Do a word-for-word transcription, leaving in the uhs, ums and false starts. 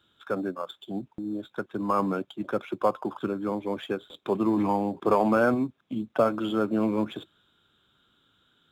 skandynawski. Niestety mamy kilka przypadków, które wiążą się z podróżą promem i także wiążą się z